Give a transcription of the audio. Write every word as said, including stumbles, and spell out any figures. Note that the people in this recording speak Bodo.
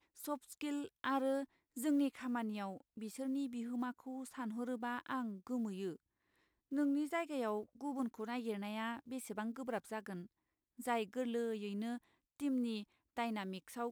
सफ्ट स्किल आरो जोंनि खामानियाव बिसोरनि बिहोमाखौ सानहरोबा आं गोमोयो। नोंनि जायगायाव गुबुनखौ नागिरनाया बेसेबां गोब्राब जागोन, जाय गोरलैयैनो टिमनि डायनामिक्सआव